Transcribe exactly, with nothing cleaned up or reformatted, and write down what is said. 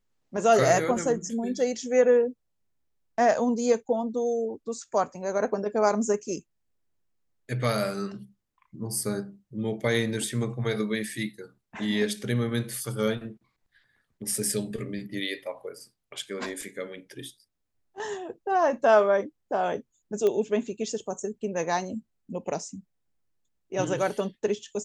Mas olha, ah, aconselho-te muito a ires ver uh, um dia com do, do Sporting, agora quando acabarmos aqui. Epá, não sei. O meu pai ainda por cima como é do Benfica e é extremamente ferrenho, não sei se ele me permitiria tal coisa. Acho que ele ia ficar muito triste. Ah, tá bem, tá bem. Mas os benfiquistas pode ser que ainda ganhem no próximo. Eles hum. agora estão tristes com a